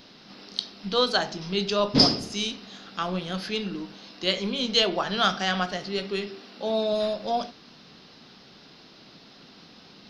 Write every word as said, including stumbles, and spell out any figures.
those are the major points tí àwọn èèyàn fi ń lò. Then ìmí dẹ̀ wà nínú àkàyà mátà tó yẹ pé ó ó